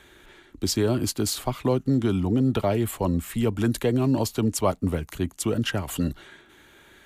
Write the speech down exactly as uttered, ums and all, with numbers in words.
Bisher ist es Fachleuten gelungen, drei von vier Blindgängern aus dem Zweiten Weltkrieg zu entschärfen.